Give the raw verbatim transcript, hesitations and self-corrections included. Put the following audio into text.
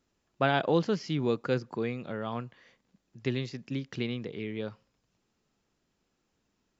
But I also see workers going around diligently cleaning the area.